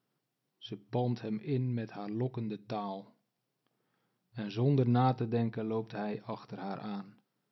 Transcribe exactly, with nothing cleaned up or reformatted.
Ze palmt hem in met haar lokkende taal. En zonder na te denken loopt hij achter haar aan.